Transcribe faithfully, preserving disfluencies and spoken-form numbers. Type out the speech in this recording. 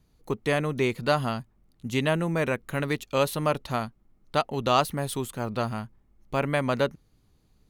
ਕੁੱਤਿਆਂ ਨੂੰ ਦੇਖਦਾ ਹਾਂ ਜਿਨ੍ਹਾਂ ਨੂੰ ਮੈਂ ਰੱਖਣ ਵਿੱਚ ਅਸਮਰੱਥ ਹਾਂ ਤਾਂ ਉਦਾਸ ਮਹਿਸੂਸ ਕਰਦਾ ਹਾਂ, ਪਰ ਮੈਂ ਮਦਦ